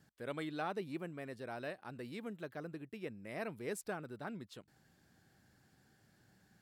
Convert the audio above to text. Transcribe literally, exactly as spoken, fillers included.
திறமையில்லாத event மேனேஜரால அந்த ஈவென்ட்ல கலந்துகிட்டு என் நேரம் வேஸ்ட் ஆனது தான் மிச்சம்.